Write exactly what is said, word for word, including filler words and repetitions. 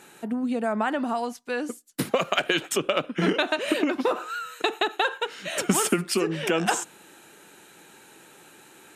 du hier der Mann im Haus bist. Alter. Das nimmt schon ganz...